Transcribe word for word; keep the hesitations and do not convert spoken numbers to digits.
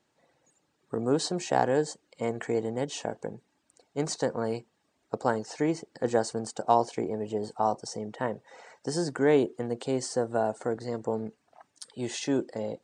Remove some shadows and create an edge sharpen, instantly applying three adjustments to all three images all at the same time. This is great in the case of, uh, for example, you shoot a,